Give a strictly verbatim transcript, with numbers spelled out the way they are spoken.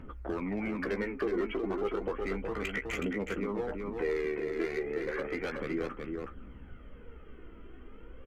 con un incremento del ocho coma cuatro por ciento respecto al mismo periodo del ejercicio anterior.